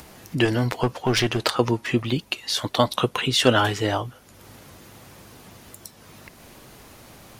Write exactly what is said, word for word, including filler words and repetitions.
De nombreux projets de travaux publics sont entrepris sur la réserve.